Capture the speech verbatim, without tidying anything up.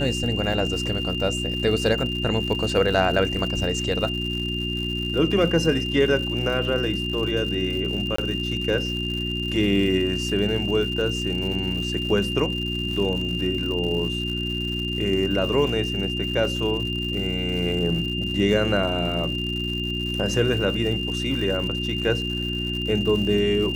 No he visto ninguna de las dos que me contaste. ¿Te gustaría contarme un poco sobre la, la última casa a la izquierda? La última casa a la izquierda narra la historia de un par de chicas que se ven envueltas en un secuestro donde los eh, ladrones, en este caso, eh, llegan a hacerles la vida imposible a ambas chicas, en donde